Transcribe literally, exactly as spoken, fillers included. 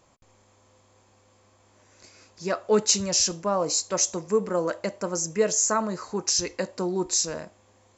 я очень ошибалась то что выбрала этого сбер самый худший это лучшее